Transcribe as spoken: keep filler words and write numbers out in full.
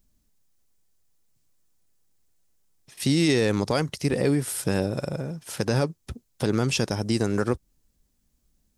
في مطاعم كتير قوي في في دهب، في الممشى تحديدا. جربت